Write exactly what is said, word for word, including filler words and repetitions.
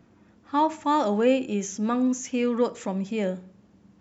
how far away is Monk's Hill Road from here